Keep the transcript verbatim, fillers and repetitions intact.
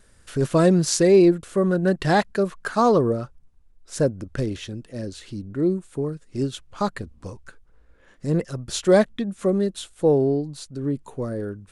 "If I'm saved from an attack of cholera," said the patient as he drew forth his pocketbook and abstracted from its folds the required